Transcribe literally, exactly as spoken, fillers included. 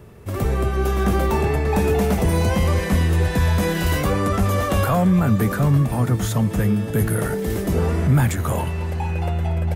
Come and become part of something bigger, magical.